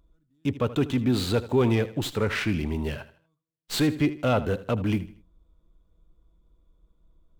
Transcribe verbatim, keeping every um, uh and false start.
и потоки беззакония устрашили меня. Цепи ада облег...